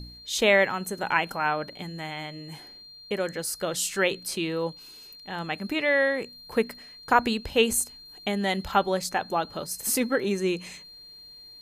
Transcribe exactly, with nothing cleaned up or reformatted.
share it onto the iCloud, and then it'll just go straight to uh, my computer, quick copy, paste, and then publish that blog post. Super easy.